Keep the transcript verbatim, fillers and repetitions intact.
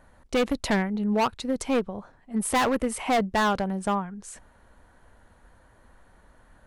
David turned and walked to the table and sat with his head bowed on his arms.